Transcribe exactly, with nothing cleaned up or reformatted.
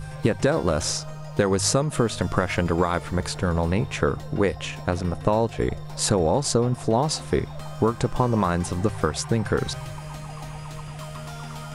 Yet doubtless, there was some first impression derived from external nature, which, as in mythology, so also in philosophy, worked upon the minds of the first thinkers.